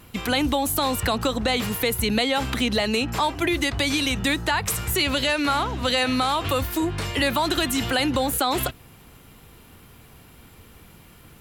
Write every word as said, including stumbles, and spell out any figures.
Plein de bon sens quand Corbeil vous fait ses meilleurs prix de l'année. En plus de payer les deux taxes, c'est vraiment, vraiment pas fou. Le vendredi plein de bon sens,